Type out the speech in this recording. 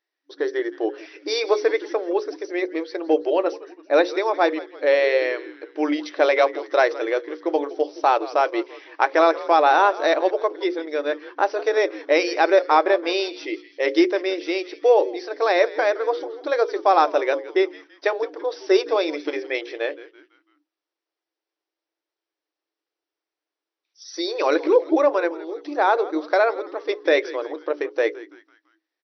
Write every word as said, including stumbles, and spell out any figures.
Músicas dele, pô. E você vê que são músicas que, mesmo sendo bobonas, elas têm uma vibe é, política legal por trás, tá ligado? Que não ficou um bagulho forçado, sabe? Aquela que fala, ah, é Robocop gay, se não me engano, né? Ah, só querer, é, abre, abre a mente, é gay também é gente. Pô, isso naquela época era um negócio muito legal de se falar, tá ligado? Porque tinha muito preconceito ainda, infelizmente, né? Sim, olha que loucura, mano. É muito irado. Os caras eram muito pra Fentex, mano. Muito pra Fentex.